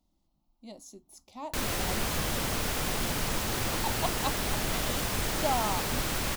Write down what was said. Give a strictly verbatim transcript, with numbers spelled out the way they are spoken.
Yes, it's cat. Stop.